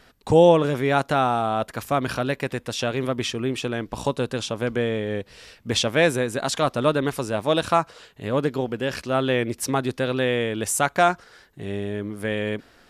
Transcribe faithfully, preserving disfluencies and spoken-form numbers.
כל רביעיית ההתקפה מחלקת את השערים והבישולים שלהם פחות או יותר שווה בשווה, זה, זה אשכרה, אתה לא יודע מאיפה זה יבוא לך, אודגור בדרך כלל נצמד יותר לסאקה, ו...